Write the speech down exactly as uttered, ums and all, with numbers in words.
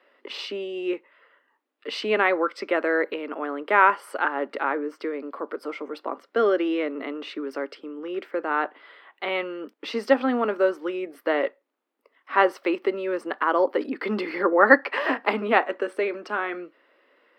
she she and I worked together in oil and gas. Uh, I was doing corporate social responsibility, and, and she was our team lead for that. And she's definitely one of those leads that has faith in you as an adult that you can do your work, and yet at the same time